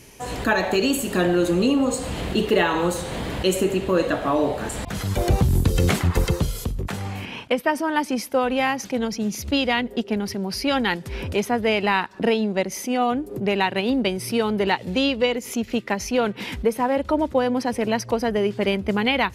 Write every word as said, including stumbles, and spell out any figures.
características los unimos y creamos este tipo de tapabocas. Estas son las historias que nos inspiran y que nos emocionan, esas de la reinversión, de la reinvención, de la diversificación, de saber cómo podemos hacer las cosas de diferente manera.